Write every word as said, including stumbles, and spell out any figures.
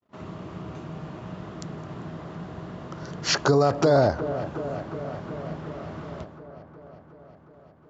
школота